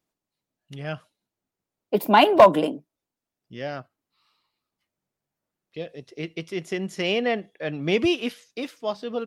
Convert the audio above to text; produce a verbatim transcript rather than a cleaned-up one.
Yeah. It's mind-boggling. Yeah. Yeah, it, it, it, it's insane. And, and maybe if, if possible,